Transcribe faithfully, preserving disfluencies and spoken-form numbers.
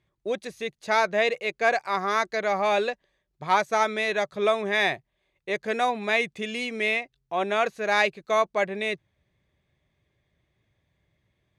उच्च शिक्षा धरि एकर अहाँक रहल भाषामे रखलहुँ हेँ, एखनहुँ मैथिलीमे ऑनर्स राखि कऽ पढ़ने